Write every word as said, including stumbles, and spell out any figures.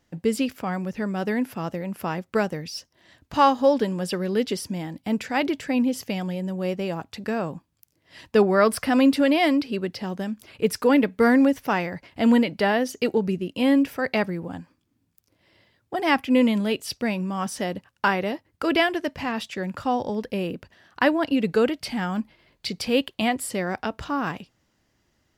a busy farm with her mother and father and five brothers. Pa Holden was a religious man and tried to train his family in the way they ought to go. "The world's coming to an end," he would tell them. "It's going to burn with fire, and when it does, it will be the end for everyone." One afternoon in late spring, Ma said, "Ida, go down to the pasture and call old Abe. I want you to go to town to take Aunt Sarah a pie."